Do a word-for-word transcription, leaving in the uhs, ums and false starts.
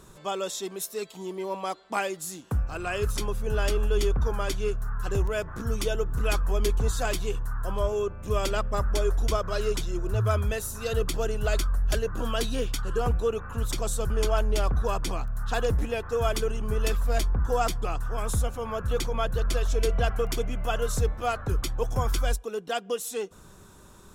bá lọ ṣe mistake yín mi wọ́n máa pa ìdí. Àlàyé tí mo fi ń la yín lóye kó máa yé. I dey red, blue, yellow, black, boy mi kì í ṣàyè. Ọmọ Oòduà lápapọ̀ ikú bàbá yéye. We never mess anybody like Alibumaye. They don't go recruit cause of me wọ́n ní àkó àbà. Ṣadé pilẹ̀ tó wà lórí mi lè fẹ́ kó àgbà. Wọ́n sọ fọmọdé kó má jẹ tẹ́ ṣe lè dágbó gbé bí bàdó ṣe bàtò. Ó confess kò lè dágbó ṣe.